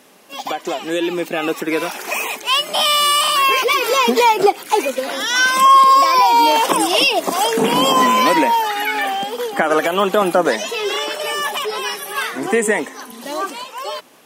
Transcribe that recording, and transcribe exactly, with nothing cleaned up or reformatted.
బట్టల నువ్వు వెళ్ళి మీ ఫ్రెండ్ వచ్చాడు కదా వదిలే కదల కన్నా ఉంటే ఉంటది తీసే ఇంక